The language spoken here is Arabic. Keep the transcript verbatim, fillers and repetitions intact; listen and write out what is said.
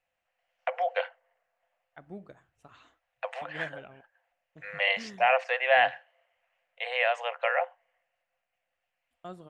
ابوجا. ابوجا صح. ابوجا ماشي. تعرف تقولي بقى ايه هي اصغر قاره؟ اصغر